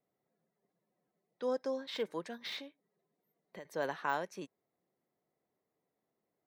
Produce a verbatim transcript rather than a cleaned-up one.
多多是服装师，他做了好几